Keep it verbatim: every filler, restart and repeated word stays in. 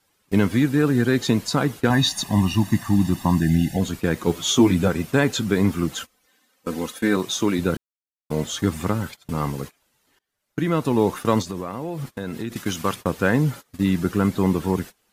In een vierdelige reeks in Zeitgeist onderzoek ik hoe de pandemie onze kijk op solidariteit beïnvloedt. Er wordt veel solidariteit van ons gevraagd, namelijk. Primatoloog Frans de Waal en ethicus Bart Patijn, die beklemtoonde vorige